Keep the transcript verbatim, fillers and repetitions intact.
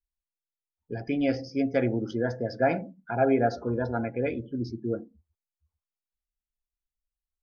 Latinez zientziari buruz idazteaz gain, arabierazko idazlanak ere itzuli zituen.